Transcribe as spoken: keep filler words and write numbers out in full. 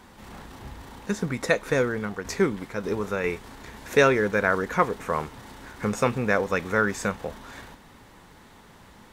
This would be tech failure number two, because it was a failure that I recovered from, from something that was like very simple.